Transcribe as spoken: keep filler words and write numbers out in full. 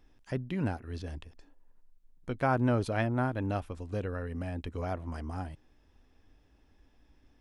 I do not resent it. But God knows I am not enough of a literary man to go out of my mind.